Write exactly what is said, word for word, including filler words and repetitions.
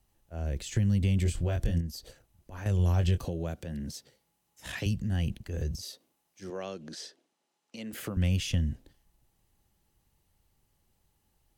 uh, extremely dangerous weapons, biological weapons, titanite goods, drugs, information.